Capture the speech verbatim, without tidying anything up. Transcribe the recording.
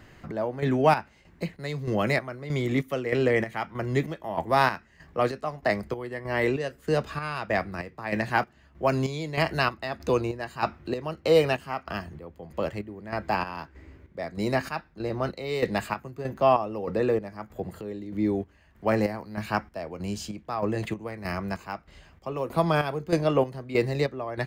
แล้วไม่รู้ว่าเอ๊ะในหัวเนี่ยมันไม่มี reference เลยนะครับมันนึกไม่ออกว่าเราจะต้องแต่งตัวยังไงเลือกเสื้อผ้าแบบไหนไปนะครับวันนี้แนะนำแอปตัวนี้นะครับ Lemon Eight นะครับอ่ะเดี๋ยวผมเปิดให้ดูหน้าตาแบบนี้นะครับ Lemon Eight นะครับเพื่อนๆก็โหลดได้เลยนะครับผมเคยรีวิวไว้แล้วนะครับแต่วันนี้ชี้เป้าเรื่องชุดว่ายน้ำนะครับพอโหลดเข้ามาเพื่อนๆก็ลงทะเบียนให้เรียบร้อยนะ